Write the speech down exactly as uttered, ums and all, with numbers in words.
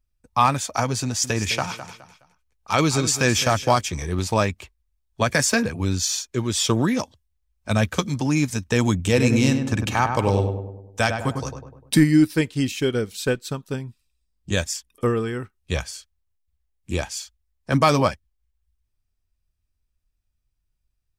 honestly, I was in a state of shock. I was in a state of shock watching it. It was like, like I said, it was, it was surreal. And I couldn't believe that they were getting into the Capitol that quickly. Do you think he should have said something? Yes. Earlier? Yes. Yes. And by the way,